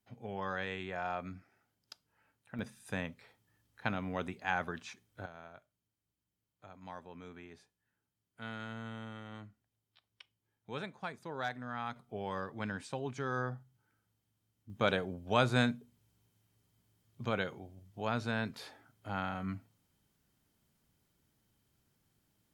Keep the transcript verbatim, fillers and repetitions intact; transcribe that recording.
or a, um, trying to think, kind of more the average uh, uh, Marvel movies. Uh, it wasn't quite Thor Ragnarok or Winter Soldier, but it wasn't, but it wasn't, um,